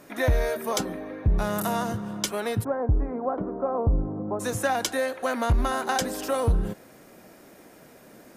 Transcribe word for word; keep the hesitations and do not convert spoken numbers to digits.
Day for me, uh-uh, twenty twenty, what's the goal? But this out there when my mind had a stroke.